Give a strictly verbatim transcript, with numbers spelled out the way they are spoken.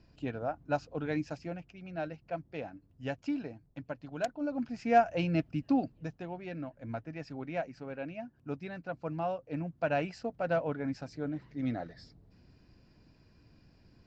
izquierda, las organizaciones criminales campean. Y a Chile, en particular con la complicidad e ineptitud de este gobierno en materia de seguridad y soberanía, lo tienen transformado en un paraíso para organizaciones criminales.